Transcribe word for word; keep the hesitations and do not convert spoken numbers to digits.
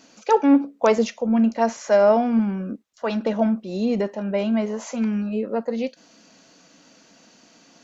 que alguma coisa de comunicação foi interrompida também, mas assim, eu acredito